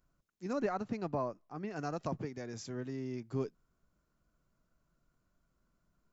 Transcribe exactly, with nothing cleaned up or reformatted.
You know, the other thing about, I mean, another topic that is really good